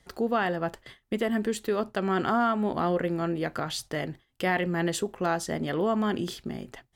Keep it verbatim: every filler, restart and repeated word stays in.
kuvailevat, miten hän pystyy ottamaan aamuauringon ja kasteen, käärimään ne suklaaseen ja luomaan ihmeitä.